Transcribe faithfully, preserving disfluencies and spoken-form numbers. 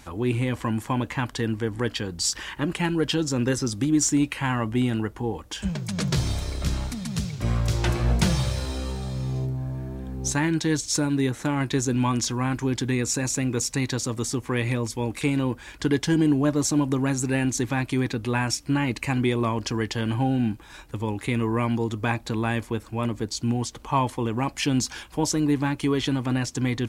We hear from former captain Viv Richards. I'm Ken Richards and this is B B C Caribbean Report. Scientists and the authorities in Montserrat were today assessing the status of the Soufriere Hills volcano to determine whether some of the residents evacuated last night can be allowed to return home. The volcano rumbled back to life with one of its most powerful eruptions, forcing the evacuation of an estimated